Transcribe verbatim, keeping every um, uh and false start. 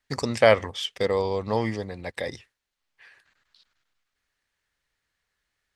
encontrarlos, pero no viven en la calle.